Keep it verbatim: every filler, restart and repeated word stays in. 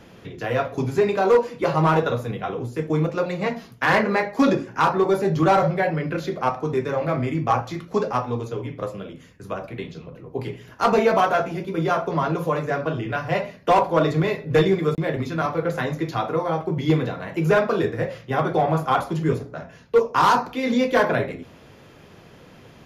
चाहे आप खुद से निकालो या हमारे तरफ से निकालो, उससे कोई मतलब नहीं है। एंड मैं खुद आप लोगों से जुड़ा रहूंगा एंड मेंटरशिप आपको देते रहूंगा। मेरी बातचीत खुद आप लोगों से होगी पर्सनली, इस बात की टेंशन मत लो। ओके, अब भैया बात आती है कि भैया आपको मान लो फॉर एग्जांपल लेना है टॉप कॉलेज में, दिल्ली यूनिवर्सिटी में एडमिशन, आप अगर साइंस के छात्र हो और आपको बीए में जाना है, एग्जाम्पल लेते हैं, यहां पे कॉमर्स आर्ट्स कुछ भी हो सकता है, तो आपके लिए क्या क्राइटेरिया